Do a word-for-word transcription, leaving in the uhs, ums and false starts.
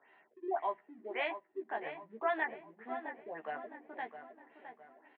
새 업체들의 시가는 무관하게 분석 결과가 쏟아지고